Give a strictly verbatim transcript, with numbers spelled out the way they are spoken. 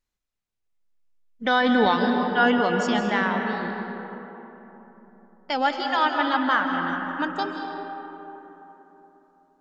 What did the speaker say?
ดอยหลวงดอยหลวงเชียงดาวพี่แต่ว่าที่นอนมันลำบากอะนะมันก็